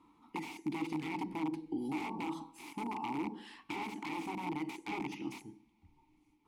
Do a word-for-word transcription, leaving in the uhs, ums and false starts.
ist durch den Haltepunkt Rohrbach-Vorau alles Eisenbahnnetz angeschlossen.